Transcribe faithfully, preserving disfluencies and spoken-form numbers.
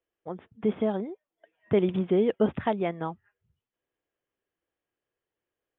Des séries télévisées australiennes.